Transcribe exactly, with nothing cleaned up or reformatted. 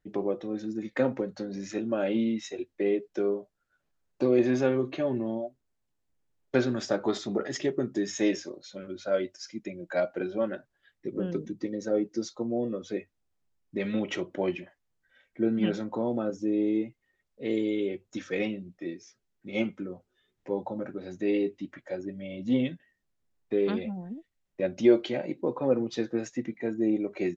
Mi papá todo eso es del campo, entonces el maíz, el peto, todo eso es algo que a uno, pues uno está acostumbrado. Es que de pronto es eso, son los hábitos que tenga cada persona. De pronto Mm, tú tienes hábitos como, no sé, de mucho pollo. Los míos mm, son como más de eh, diferentes. Por ejemplo, puedo comer cosas de típicas de Medellín, de, ujú. de Antioquia, y puedo comer muchas cosas típicas de lo que es